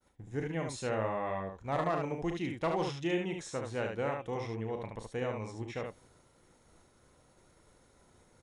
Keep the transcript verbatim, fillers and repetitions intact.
вернемся к нормальному пути. Того же ди эм икс взять, да, тоже у него там постоянно звучат